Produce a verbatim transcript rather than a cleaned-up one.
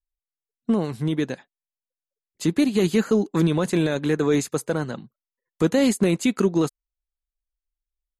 Ну, не беда. Теперь я ехал, внимательно оглядываясь по сторонам, пытаясь найти круглосуточный